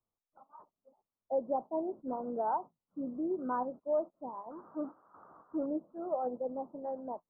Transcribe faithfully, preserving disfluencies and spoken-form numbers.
A Japanese manga, Chibi Maruko-chan, put Shimizu on the national map.